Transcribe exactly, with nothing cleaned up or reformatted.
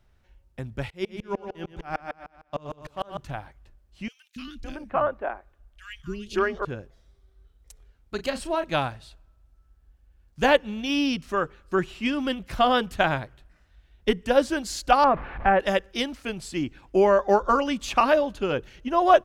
and behavioral impact of contact. Human contact. Human contact. During, during childhood. But guess what, guys? That need for, for human contact, it doesn't stop at, at infancy or, or early childhood. You know what?